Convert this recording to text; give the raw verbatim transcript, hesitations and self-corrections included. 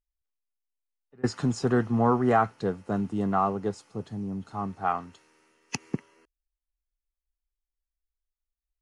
It is considered more reactive than the analogous platinum compound.